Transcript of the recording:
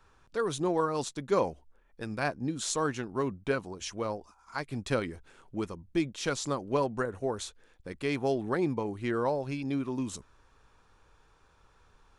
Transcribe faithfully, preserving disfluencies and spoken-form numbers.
There was nowhere else to go, and that new sergeant rode devilish well, I can tell you, with a big chestnut well-bred horse that gave old Rainbow here all he knew to lose him.